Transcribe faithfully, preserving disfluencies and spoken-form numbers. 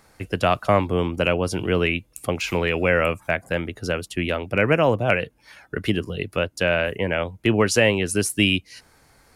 like the dot-com boom that I wasn't really functionally aware of back then because I was too young. But I read all about it repeatedly. But, uh, you know, people were saying, is this the